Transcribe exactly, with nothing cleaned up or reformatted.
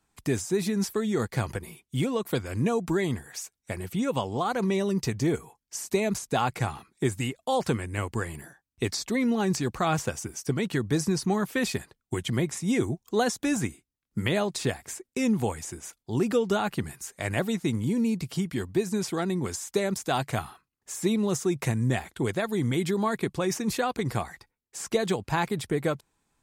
Decisions for your company. You look for the no-brainers. And if you have a lot of mailing to do, Stamps dot com is the ultimate no-brainer. It streamlines your processes to make your business more efficient, which makes you less busy. Mail checks, invoices, legal documents, and everything you need to keep your business running with Stamps dot com. Seamlessly connect with every major marketplace and shopping cart. Schedule package pickup.